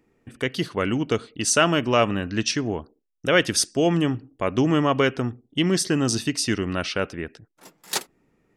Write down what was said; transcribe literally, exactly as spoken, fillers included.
в каких валютах и, самое главное, для чего. Давайте вспомним, подумаем об этом и мысленно зафиксируем наши ответы.